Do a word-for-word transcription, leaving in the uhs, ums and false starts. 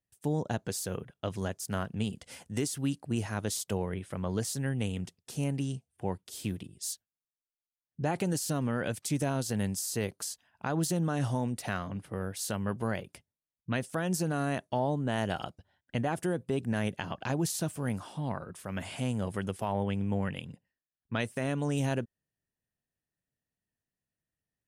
full episode of Let's Not Meet. This week we have a story from a listener named Candy for Cuties. Back in the summer of two thousand six, I was in my hometown for summer break. My friends and I all met up, and after a big night out, I was suffering hard from a hangover the following morning. My family had a